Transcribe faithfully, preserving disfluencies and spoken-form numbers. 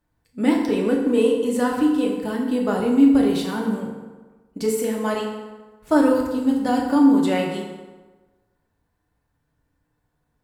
میں قیمت میں اضافے کے امکان کے بارے میں پریشان ہوں جس سے ہماری فروخت کی مقدار کم ہو جائے گی۔